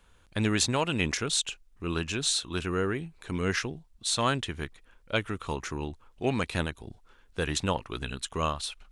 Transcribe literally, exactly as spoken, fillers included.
And there is not an interest, religious, literary, commercial, scientific, agricultural, or mechanical, that is not within its grasp.